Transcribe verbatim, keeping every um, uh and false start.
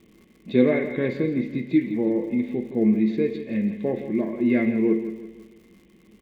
Gerald Crescent Institute for Infocom Research and Fourth Lok Yang Road.